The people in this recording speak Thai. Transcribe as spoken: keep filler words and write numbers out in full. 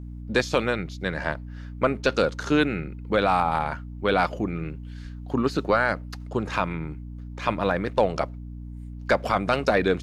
dissonance เนี่ยนะฮะมันจะเกิดขึ้นเวลาเวลาคุณคุณรู้สึกว่าคุณทำทำอะไรไม่ตรงกับกับความตั้งใจเดิม